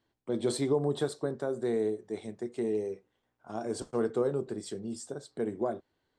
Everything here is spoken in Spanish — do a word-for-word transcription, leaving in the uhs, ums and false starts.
Pues yo sigo muchas cuentas de, de gente que, ah, sobre todo de nutricionistas, pero igual.